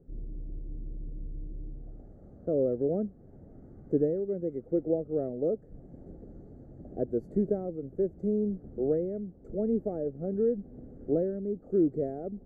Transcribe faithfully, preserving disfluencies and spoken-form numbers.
Hello everyone. Today we're going to take a quick walk around look at this two thousand fifteen Ram twenty-five hundred Laramie Crew Cab.